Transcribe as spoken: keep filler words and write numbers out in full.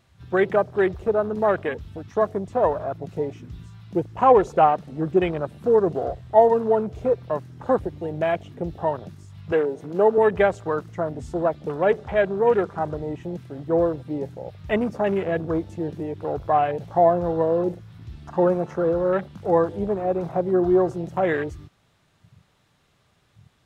Brake upgrade kit on the market for truck and tow applications. With PowerStop, you're getting an affordable, all-in-one kit of perfectly matched components. There is no more guesswork trying to select the right pad and rotor combination for your vehicle. Anytime you add weight to your vehicle by hauling a load, towing a trailer, or even adding heavier wheels and tires,